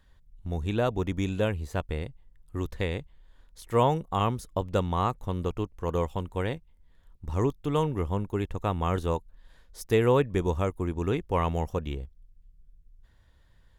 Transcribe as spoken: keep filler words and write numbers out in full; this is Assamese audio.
মহিলা বডি বিল্ডাৰ হিচাপে ৰুথে ষ্ট্ৰং আৰ্মছ অৱ দ্য মা খণ্ডটোত প্ৰদৰ্শন কৰে, ভাৰোত্তোলন গ্ৰহণ কৰি থকা মাৰ্জক ষ্টেৰইড ব্যৱহাৰ কৰিবলৈ পৰামৰ্শ দিয়ে।